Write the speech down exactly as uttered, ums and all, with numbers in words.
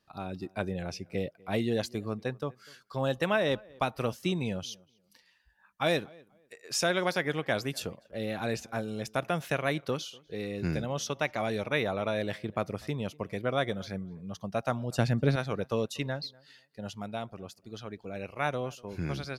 a, a dinero. Así que ahí yo ya estoy contento. Con el tema de patrocinios. A ver, ¿sabes lo que pasa? Que es lo que has dicho. Eh, al, al estar tan cerraditos, eh, mm. tenemos sota de caballo rey a la hora de elegir patrocinios, porque es verdad que nos, nos contactan muchas empresas, sobre todo chinas, que nos mandan pues, los típicos auriculares raros o mm. cosas